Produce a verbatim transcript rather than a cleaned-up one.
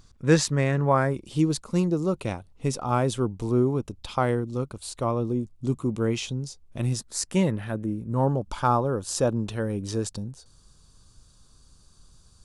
This man, why, he was clean to look at. His eyes were blue with the tired look of scholarly lucubrations, and his skin had the normal pallor of sedentary existence.